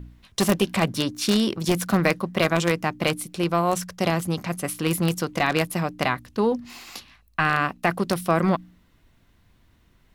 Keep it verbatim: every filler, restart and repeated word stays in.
Čo sa týka detí, v detskom veku prevažuje tá precitlivosť, ktorá vzniká cez sliznicu tráviaceho traktu a takúto formu